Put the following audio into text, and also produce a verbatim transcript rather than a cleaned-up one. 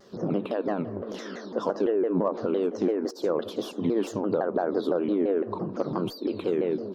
میکردم. به خاطر با پلیت لیوز یا کشمیر در برگزاری کنفرانسی که